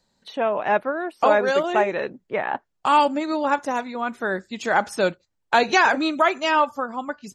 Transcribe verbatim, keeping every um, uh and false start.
show ever, so oh, I was really? excited. Yeah. Oh, maybe we'll have to have you on for a future episode. Uh, yeah, I mean, right now for Hallmarkies